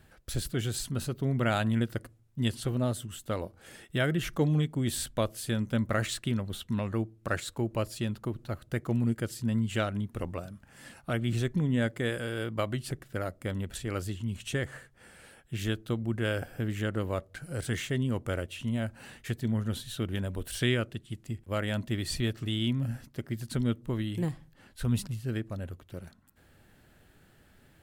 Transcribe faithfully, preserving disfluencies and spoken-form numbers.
přestože jsme se tomu bránili, tak něco v nás zůstalo. Já když komunikuji s pacientem pražským nebo s mladou pražskou pacientkou, tak v té komunikaci není žádný problém. Ale když řeknu nějaké babičce, která ke mně přijela z jižních Čech, že to bude vyžadovat řešení operační a že ty možnosti jsou dvě nebo tři a teď ty varianty vysvětlím, tak víte, co mi odpoví? Ne. Co myslíte vy, pane doktore?